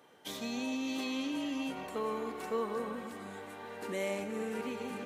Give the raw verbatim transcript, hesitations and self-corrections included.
人と巡り